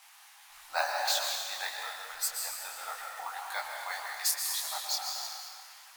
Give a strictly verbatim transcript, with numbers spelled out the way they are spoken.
La elección indirecta del presidente de la República fue institucionalizada.